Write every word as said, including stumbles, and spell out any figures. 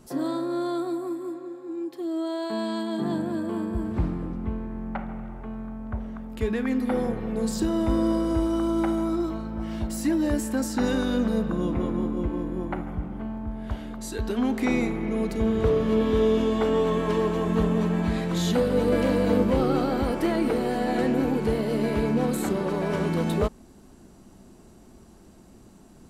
Que deviendront nos jours s'il reste un seul mot? C'est un mot qui nous trompe. Je vois derrière nous des morceaux de toi.